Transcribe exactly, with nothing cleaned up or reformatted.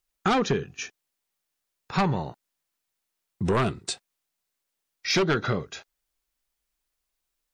outage, pummel, brunt, sugarcoat.